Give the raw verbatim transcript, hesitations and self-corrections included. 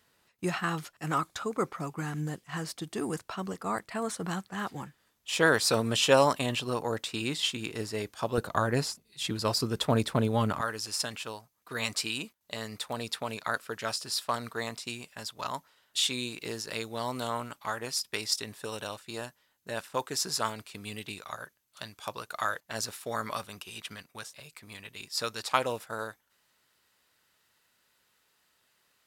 You have an October program that has to do with public art. Tell us about that one. Sure. So Michelle Angela Ortiz, she is a public artist. She was also the twenty twenty-one Art is Essential grantee and twenty twenty Art for Justice Fund grantee as well. She is a well-known artist based in Philadelphia that focuses on community art and public art as a form of engagement with a community. So the title of her